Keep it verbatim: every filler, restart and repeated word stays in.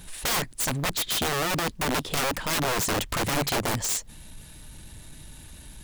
facts of which she immediately became cognizant prevented this.